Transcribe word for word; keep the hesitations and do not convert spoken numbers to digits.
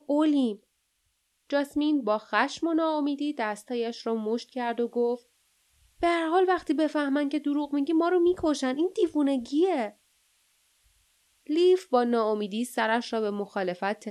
اولیم. جاسمین با خشم و ناامیدی دستایش را مشت کرد و گفت به هر حال وقتی بفهمن که دروغ میگی ما رو میکشن. این دیوونگیه. لیف با ناامیدی سرش را به مخالفت